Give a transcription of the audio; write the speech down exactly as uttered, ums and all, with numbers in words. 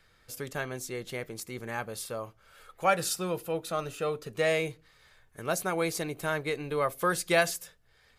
Three-time N C double A champion Stephen Abbas. So quite a slew of folks on the show today. And let's not waste any time getting to our first guest.